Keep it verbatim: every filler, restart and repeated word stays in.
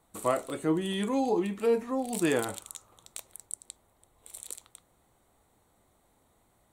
Back like a wee roll, a wee bread roll there.